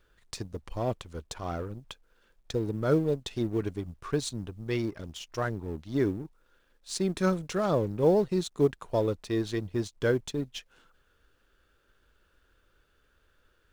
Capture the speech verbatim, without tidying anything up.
acted the part of a tyrant, till the moment he would have imprisoned me and strangled you, seemed to have drowned all his good qualities in his dotage